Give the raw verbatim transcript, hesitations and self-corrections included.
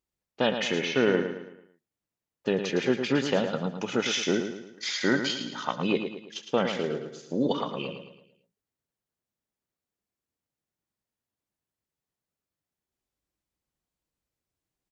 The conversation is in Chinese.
但只是对，只是之前可能不是实实体行业，算是服务行业了。